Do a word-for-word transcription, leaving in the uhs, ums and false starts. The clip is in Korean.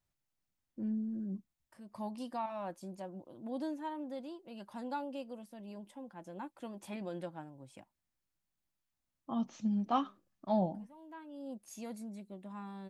음, 그 거기가 진짜 모- 모든 사람들이 이게 관광객으로서 리옹 처음 가잖아? 그러면 제일 먼저 가는 곳이야. 아, 진짜? 그, 어, 그 성당이 지어진 지 그래도 한